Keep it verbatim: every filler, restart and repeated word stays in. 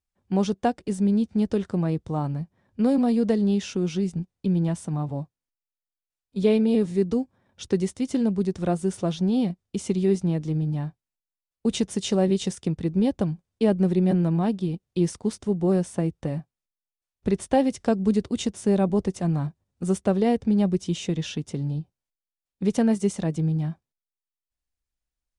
может так изменить не только мои планы, но и мою дальнейшую жизнь и меня самого. Я имею в виду, что действительно будет в разы сложнее и серьезнее для меня. Учиться человеческим предметам и одновременно магии и искусству боя сайте. Представить, как будет учиться и работать она, заставляет меня быть еще решительней. Ведь она здесь ради меня.